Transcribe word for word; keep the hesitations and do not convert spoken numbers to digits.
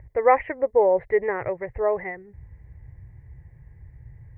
The rush of the bulls did not overthrow him.